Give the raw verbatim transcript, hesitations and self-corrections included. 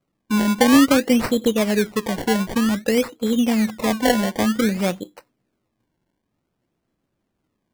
Mantenint el principi de verificació en si mateix és indemostrable el retard filosòfic.